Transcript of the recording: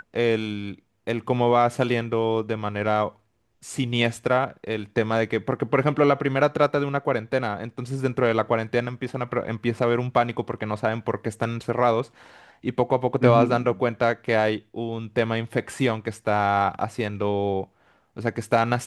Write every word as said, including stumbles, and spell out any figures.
el, el cómo va saliendo de manera siniestra el tema de que, porque por ejemplo la primera trata de una cuarentena, entonces dentro de la cuarentena empiezan a, pro- empieza a haber un pánico porque no saben por qué están encerrados y poco a poco te vas Ujú. dando cuenta que hay un tema de infección que está haciendo, o sea, que están